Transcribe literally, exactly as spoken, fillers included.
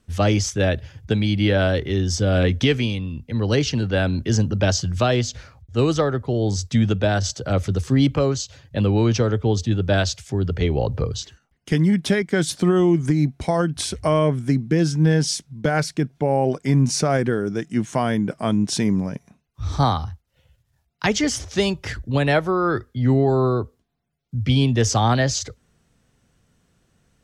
advice that the media is uh, giving in relation to them isn't the best advice. Those articles do the best uh, for the free posts, and the Woj articles do the best for the paywalled post. Can you take us through the parts of the Business Basketball Insider that you find unseemly? Huh. I just think whenever you're being dishonest